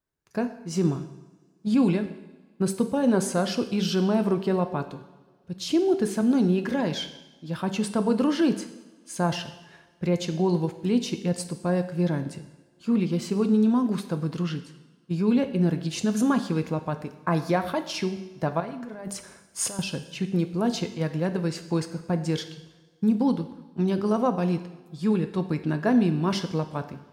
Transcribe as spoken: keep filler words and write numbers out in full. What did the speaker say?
К. Зима. Юля, наступая на Сашу и сжимая в руке лопату. «Почему ты со мной не играешь? Я хочу с тобой дружить!» Саша, пряча голову в плечи и отступая к веранде. «Юля, я сегодня не могу с тобой дружить». Юля энергично взмахивает лопатой. «А я хочу! Давай играть!» Саша, чуть не плача и оглядываясь в поисках поддержки. «Не буду, у меня голова болит». Юля топает ногами и машет лопатой.